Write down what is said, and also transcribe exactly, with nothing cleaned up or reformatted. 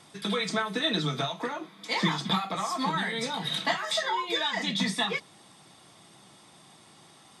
The way it's mounted in is with Velcro. Yeah. So you just pop it off. Smart. And there you go. That's actually, you outdid yourself. Yeah.